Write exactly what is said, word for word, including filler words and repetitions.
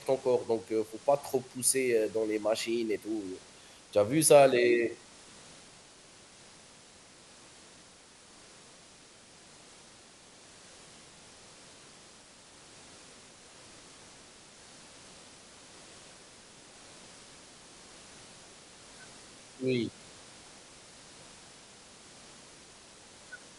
ton corps. Donc, euh, faut pas trop pousser euh, dans les machines et tout. Tu as vu ça, les... Oui,